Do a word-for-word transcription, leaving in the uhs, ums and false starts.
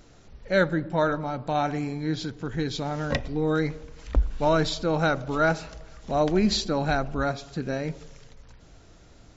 every part of my body and use it for His honor and glory while I still have breath, while we still have breath today.